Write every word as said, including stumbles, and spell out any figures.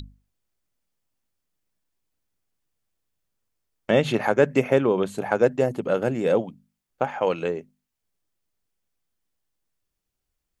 ماشي، الحاجات دي حلوة بس الحاجات دي هتبقى غالية قوي، صح ولا ايه؟